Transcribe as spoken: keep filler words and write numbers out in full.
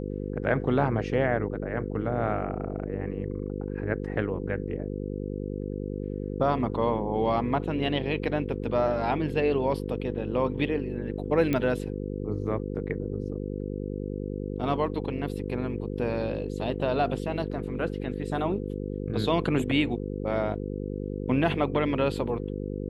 كانت أيام كلّها مشاعر، وكانت أيام كلّها يعني حاجات حلوة بجد يعني. فاهمك اه. هو عامة يعني غير كده انت بتبقى عامل زي الواسطة كده، اللي هو كبير ال- كبار المدرسة. بالضبط كده، بالضبط. انا برضو كنت نفس الكلام، كنت ساعتها لا، بس انا كان في مدرستي كان في ثانوي، بس إمم. هم ما كانوش بيجوا، فكنا احنا كبار المدرسة برضو.